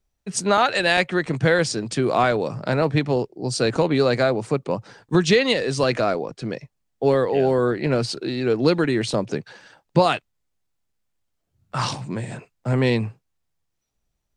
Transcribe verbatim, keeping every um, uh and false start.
It's not an accurate comparison to Iowa. I know people will say, Colby, you like Iowa football. Virginia is like Iowa to me, or, yeah. or, you know, you know, Liberty or something, but oh man, I mean,